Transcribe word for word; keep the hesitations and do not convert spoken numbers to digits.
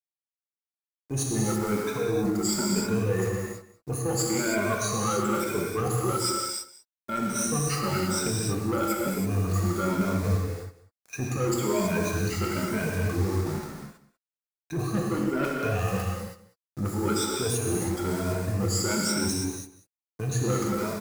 This being a very cold December day, the frosty air outside left her breathless, and the sunshine seemed to have left at the moment from down under. She closed her eyes and shook her head bewildered. Do I bring that down? And the voice just walked to her in her senses. Then she opened up